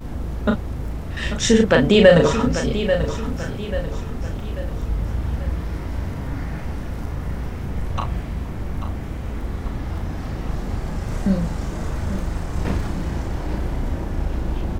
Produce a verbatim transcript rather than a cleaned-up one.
吃是本地的那个螃蟹。嗯。